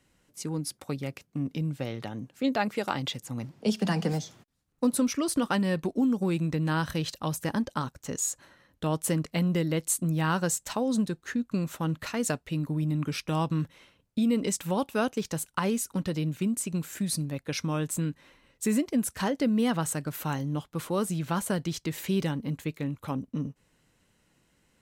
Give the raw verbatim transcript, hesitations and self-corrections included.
Projekten in Wäldern. Vielen Dank für Ihre Einschätzungen. Ich bedanke mich. Und zum Schluss noch eine beunruhigende Nachricht aus der Antarktis. Dort sind Ende letzten Jahres tausende Küken von Kaiserpinguinen gestorben. Ihnen ist wortwörtlich das Eis unter den winzigen Füßen weggeschmolzen. Sie sind ins kalte Meerwasser gefallen, noch bevor sie wasserdichte Federn entwickeln konnten.